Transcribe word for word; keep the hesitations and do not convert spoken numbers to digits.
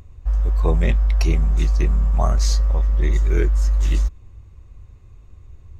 The comet came within mass of the Earth. It